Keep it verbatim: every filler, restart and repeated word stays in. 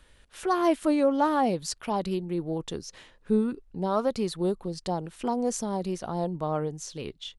"Fly for your lives!" cried Henry Waters, who, now that his work was done, flung aside his iron bar and sledge.